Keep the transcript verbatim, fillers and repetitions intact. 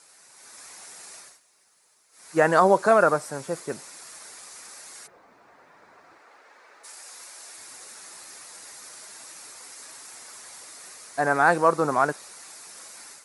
يعني هو كاميرا بس انا شايف كده. انا معاك برضو، انا معاك